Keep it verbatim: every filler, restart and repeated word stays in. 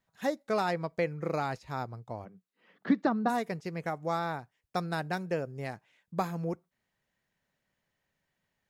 ให้กลายมาเป็นราชามังกรคือจำได้กันใช่ไหมครับว่าตำนานดั้งเดิมเนี่ยบาฮามุท